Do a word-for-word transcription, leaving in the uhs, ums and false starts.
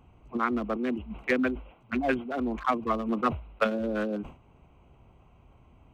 يكون عندنا برنامج متكامل من أجل أنه نحافظوا على نظافة